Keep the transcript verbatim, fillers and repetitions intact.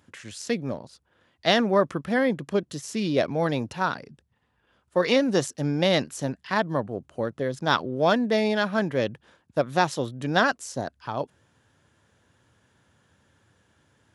signals, and were preparing to put to sea at morning tide. For in this immense and admirable port there is not one day in a hundred that vessels do not set out